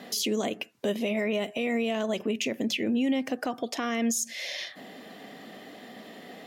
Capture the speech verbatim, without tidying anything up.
through like Bavaria area. Like we've driven through Munich a couple times.